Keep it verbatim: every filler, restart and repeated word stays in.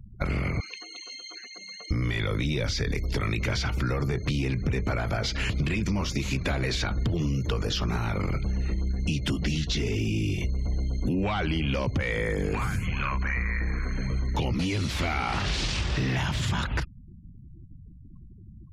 Melodías electrónicas a flor de piel preparadas, ritmos digitales a punto de sonar. Y tu D J, Wally López. Wally López. Comienza La Factoría.